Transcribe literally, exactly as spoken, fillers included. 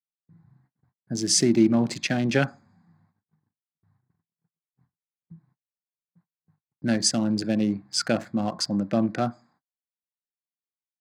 Has a C D multi-changer. No signs of any scuff marks on the bumper.